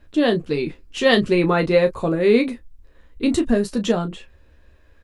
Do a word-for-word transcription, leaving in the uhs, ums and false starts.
Gently, gently, my dear colleague, interposed the judge.